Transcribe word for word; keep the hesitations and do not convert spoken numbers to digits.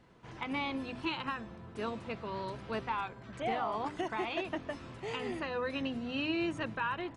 And then you can't have dill pickle without dill, dill right? And so we're going to use about a